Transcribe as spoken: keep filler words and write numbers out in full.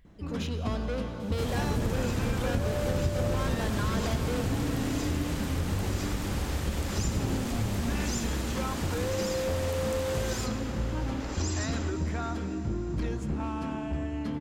खुशी आंदे मेला हुंदे जग खुश भगवान दा नां लैंदे and the cotton is high.